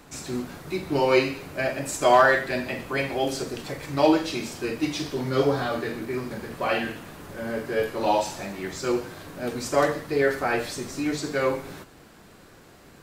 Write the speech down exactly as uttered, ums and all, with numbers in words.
to deploy uh, and start and, and bring also the technologies, the digital know-how that we built and acquired uh, the, the last ten years. So uh, we started there five, six years ago.